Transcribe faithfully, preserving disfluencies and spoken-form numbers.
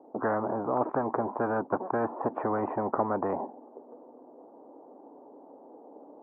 Grimm is often considered the first situation comedy.